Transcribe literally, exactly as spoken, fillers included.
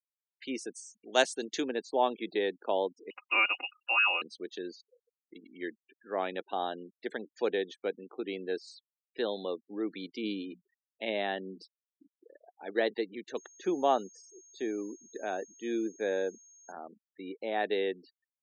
piece that's less than two minutes long you did called Violence, which is you're drawing upon different footage, but including this film of Ruby Dee. And I read that you took two months to uh, do the um, the added